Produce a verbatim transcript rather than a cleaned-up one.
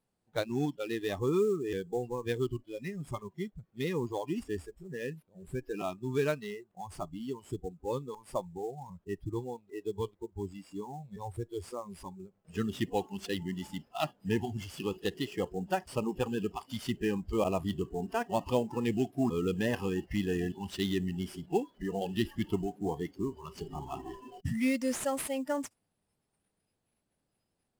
canaux d'aller vers eux, et bon, on va vers eux toute l'année, on s'en occupe, mais aujourd'hui c'est exceptionnel, on fête la nouvelle année, on s'habille, on se pomponne, on sent bon, et tout le monde est de bonne composition, et on fête ça ensemble. Je ne suis pas au conseil municipal, mais bon, je suis retraité, je suis à Pontac, ça nous permet de participer un peu à la vie de Pontac. Bon, après on connaît beaucoup le maire et puis les conseillers municipaux, puis on discute beaucoup avec eux, voilà, c'est pas mal. Plus de cent cinquante